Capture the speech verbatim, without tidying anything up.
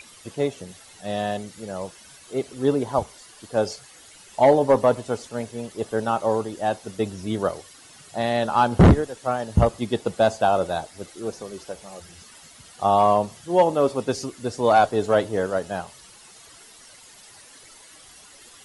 education. And, you know, it really helps because all of our budgets are shrinking if they're not already at the big zero. And I'm here to try and help you get the best out of that with, with some of these technologies. Um, who all knows what this, this little app is right here, right now?